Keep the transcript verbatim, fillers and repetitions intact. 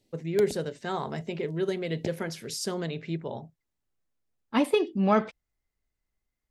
with viewers of the film. I think it really made a difference for so many people. I think more